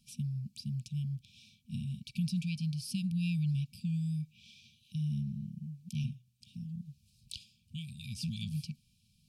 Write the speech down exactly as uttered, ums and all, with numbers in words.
some some time uh, to concentrate in the subway or in my car. Um, yeah. Um, yeah, it's really